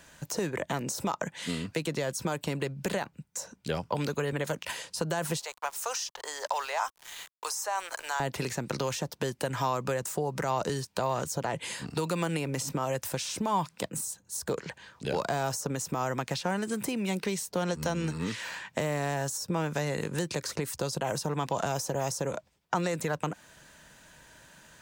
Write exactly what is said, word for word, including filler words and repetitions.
tur än smör. Mm. Vilket gör att smör kan ju bli bränt ja. om du går i med det först. Så därför steker man först i olja. Och sen när till exempel då köttbiten har börjat få bra yta och sådär, mm. då går man ner med smöret för smakens skull. Ja. Och öser med smör. Och man kanske har en liten timjankvist och en liten mm. eh, smör, vitlöksklyfta och sådär. Och så håller man på och öser och öser. Och anledningen till att man